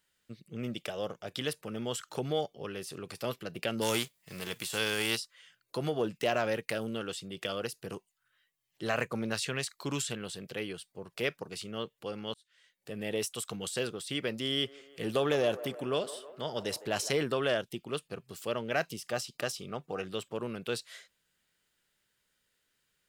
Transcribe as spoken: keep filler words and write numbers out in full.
un indicador. Aquí les ponemos cómo, o les, lo que estamos platicando hoy, en el episodio de hoy, es cómo voltear a ver cada uno de los indicadores, pero la recomendación es crúcenlos entre ellos. ¿Por qué? Porque si no podemos tener estos como sesgos. Sí, vendí el doble de artículos, ¿no? O desplacé el doble de artículos, pero pues fueron gratis, casi, casi, ¿no? Por el dos por uno. Entonces,